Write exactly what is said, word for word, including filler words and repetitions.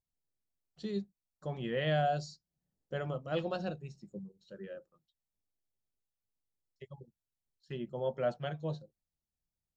Sí, con ideas, pero ma- algo más artístico me gustaría de pronto. Sí, como, sí, como plasmar cosas.